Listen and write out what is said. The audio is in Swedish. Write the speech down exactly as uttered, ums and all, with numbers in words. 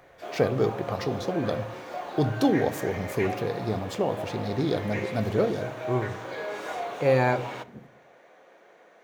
själv upp i pensionsåldern. Och då får hon fullt genomslag för sina idéer, men, men det dröjer. Mm. Eh,